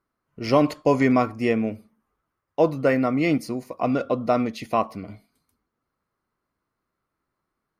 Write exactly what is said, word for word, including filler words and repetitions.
"Rząd powie Mahdiemu: oddaj nam jeńców, a my oddamy ci Fatmę."